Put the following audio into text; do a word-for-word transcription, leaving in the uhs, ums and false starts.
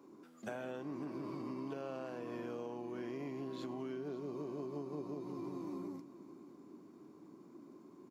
And I always will.